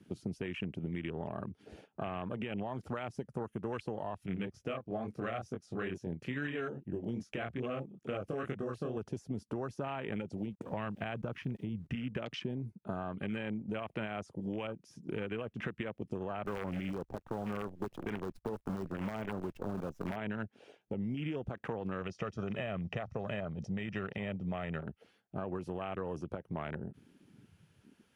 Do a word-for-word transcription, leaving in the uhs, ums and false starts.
the sensation to the medial arm. Um, again, long thoracic, thoracodorsal often mixed up. Long thoracic, serratus anterior, your wing scapula, uh, thoracodorsal, latissimus dorsi, and that's weak arm adduction, adduction. Um, and then they often ask what, uh, they like to trip you up with the lateral and medial pectoral nerve, which innervates both the major and minor, which only does the minor. The medial pectoral nerve, it starts with an M, capital M. It's major and minor, uh, whereas the lateral is a pec minor.